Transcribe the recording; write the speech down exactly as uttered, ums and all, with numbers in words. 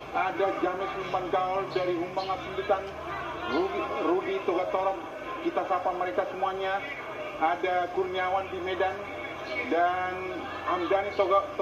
Ada James Manggaol dari Humbangat Sundutan, Rudi, Rudi Togatorong, kita sapa mereka semuanya. Ada Kurniawan di Medan dan Hamdani Toga